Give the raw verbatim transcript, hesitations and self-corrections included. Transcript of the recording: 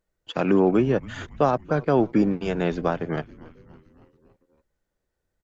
चालू हो गई है। तो आपका क्या ओपिनियन है इस बारे में?